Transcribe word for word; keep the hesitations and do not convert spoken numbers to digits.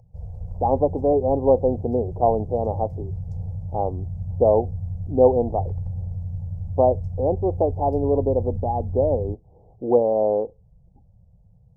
Sounds like a very Angela thing to me, calling Pam a hussy. Um, so, no invite. But Angela starts having a little bit of a bad day where